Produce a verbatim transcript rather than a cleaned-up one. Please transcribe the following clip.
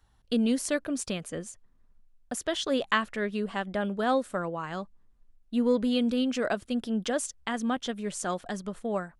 In new circumstances, especially after you have done well for a while, you will be in danger of thinking just as much of yourself as before.